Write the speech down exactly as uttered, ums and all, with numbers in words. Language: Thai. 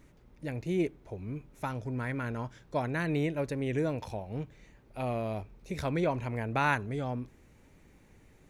อย่างที่ผมฟังคุณไม้มาเนาะก่อนหน้านี้เราจะมีเรื่องของเอ่อที่เขาไม่ยอมทำงานบ้านไม่ยอม